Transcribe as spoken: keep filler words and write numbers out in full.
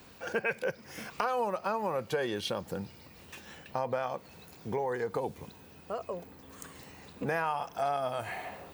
I want I want to tell you something about Gloria Copeland. Uh-oh. Now, uh,